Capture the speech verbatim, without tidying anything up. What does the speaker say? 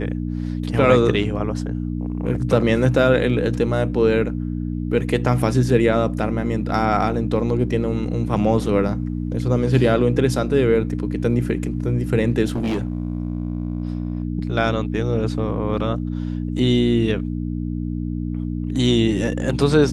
que, que claro, es una actriz o algo así. También está el, el tema de poder ver qué tan fácil sería adaptarme a mi, a, al entorno que tiene un, un famoso, ¿verdad? Eso también sería algo interesante de ver, tipo, qué tan, difer- qué tan diferente es su vida. Claro, entiendo eso, ¿verdad? Y, y entonces